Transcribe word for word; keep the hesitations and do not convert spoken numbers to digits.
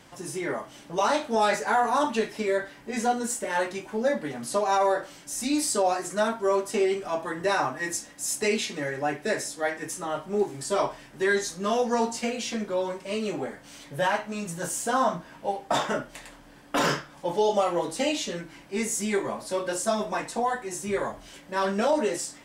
to zero. Likewise, our object here is on the static equilibrium. So our seesaw is not rotating up or down. It's stationary like this, right? It's not moving. So there's no rotation going anywhere. That means the sum of, of all my rotation is zero. So the sum of my torque is zero. Now notice